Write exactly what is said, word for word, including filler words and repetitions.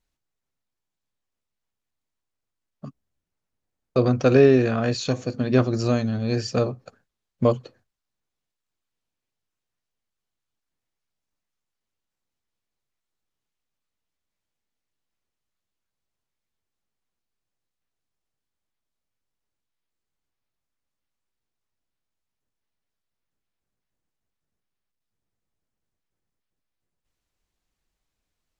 طب انت ليه عايز تشفت من الجرافيك ديزاين؟ يعني ايه السبب برضه؟